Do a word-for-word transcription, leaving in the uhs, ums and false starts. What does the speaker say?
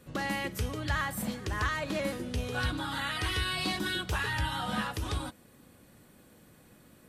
pẹ́ tú láti láyé mi.